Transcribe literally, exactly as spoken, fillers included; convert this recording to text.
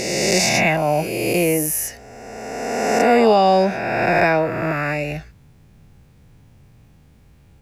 is tell you all about my